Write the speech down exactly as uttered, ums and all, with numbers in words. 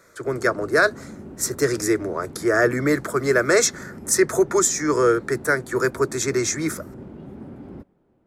Seconde Guerre mondiale, c'est Éric Zemmour hein, qui a allumé le premier la mèche. Ses propos sur euh, Pétain qui aurait protégé les Juifs